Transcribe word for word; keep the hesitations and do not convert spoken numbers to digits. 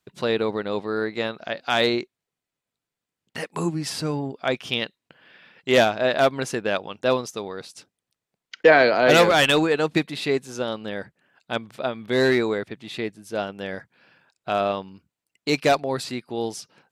play it over and over again. I, I that movie's so I can't. Yeah, I, I'm gonna say that one. That one's the worst. Yeah, I, I know. Uh, I know. I know. Fifty Shades is on there. I'm I'm very aware Fifty Shades is on there. Um, it got more sequels